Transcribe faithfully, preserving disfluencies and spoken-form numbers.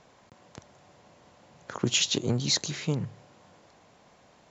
включите индийский фильм